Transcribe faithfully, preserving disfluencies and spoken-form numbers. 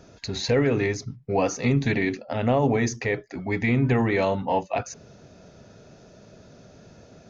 to serialism was intuitive and always kept within the realm of acceptance.